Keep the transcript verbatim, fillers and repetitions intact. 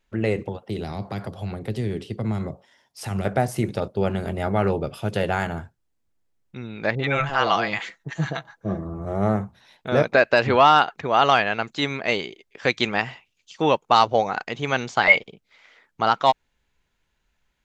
เรทปกติแล้วปลากระพงมันก็จะอยู่ที่ประมาณแบบสามร้อยแปดสิบต่อตัวหนึ่งอันเนี้ยวาโลแบบเข้าใจได้นะอืมแต่ที่นู่นห้าร้อยไง อ๋อ เออแล้วแต่แต่ถือว่าถือว่าอร่อยนะน้ำจิ้มไอ้เคยกินไหมคู่กับปลาพงอ่ะไอ้ที่มันใส่มะละกอ